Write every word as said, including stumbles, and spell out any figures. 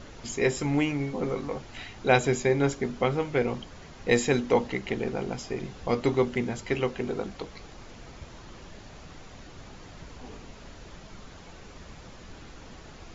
Es muy bueno lo, las escenas que pasan, pero es el toque que le da la serie. ¿O tú qué opinas? ¿Qué es lo que le da el toque?